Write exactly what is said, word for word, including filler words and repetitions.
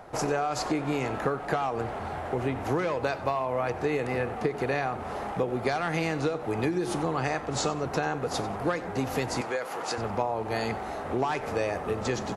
Sadowski again, Kirk Collins. Of course, he drilled that ball right there, and he had to pick it out. But we got our hands up. We knew this was going to happen some of the time, but some great defensive efforts in the ball game like that, and just